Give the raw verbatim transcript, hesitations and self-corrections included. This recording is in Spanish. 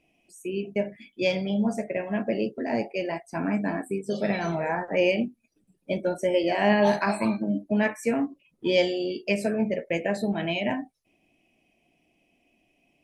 sitio, y él mismo se crea una película de que las chamas están así súper enamoradas de él, entonces ellas hacen una acción y él eso lo interpreta a su manera